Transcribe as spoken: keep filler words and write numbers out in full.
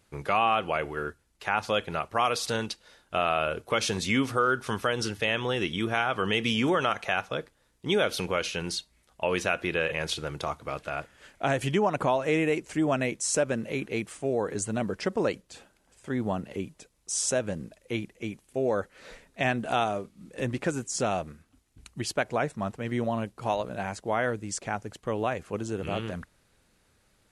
God, why we're Catholic and not Protestant, uh, questions you've heard from friends and family that you have, or maybe you are not Catholic and you have some questions. Always happy to answer them and talk about that. Uh, if you do want to call, eight eight eight, three one eight, seven eight eight four is the number, eight eight eight, three one eight, seven eight eight four. And uh, and because it's um, Respect Life Month, maybe you want to call up and ask, why are these Catholics pro-life? What is it about mm. them?